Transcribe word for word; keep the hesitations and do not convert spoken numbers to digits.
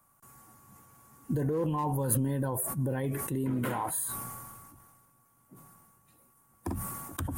The doorknob was made of bright clean brass.